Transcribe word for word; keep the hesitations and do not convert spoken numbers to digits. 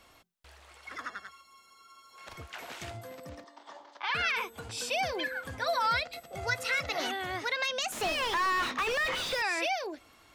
Ah! Shoo! Go on! What's happening? Uh, what am I missing? Uh, I'm not sure. Shoo!